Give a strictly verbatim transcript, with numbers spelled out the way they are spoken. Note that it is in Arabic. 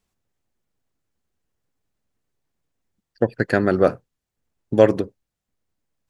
روح تكمل بقى برضو.